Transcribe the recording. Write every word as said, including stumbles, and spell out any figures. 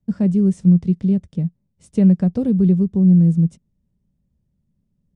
находилась внутри клетки, стены которой были выполнены из материала.